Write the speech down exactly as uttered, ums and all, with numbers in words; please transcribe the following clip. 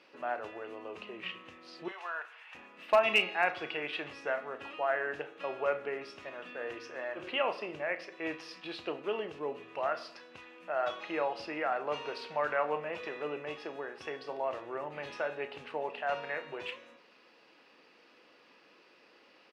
no matter where the location is. We were finding applications that required a web-based interface, and the P L C Next, it's just a really robust uh, P L C. I love the smart element. It really makes it where it saves a lot of room inside the control cabinet, which